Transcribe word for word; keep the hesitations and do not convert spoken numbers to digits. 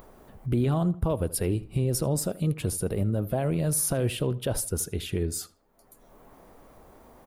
Beyond poverty, he is also interested in the various social justice issues.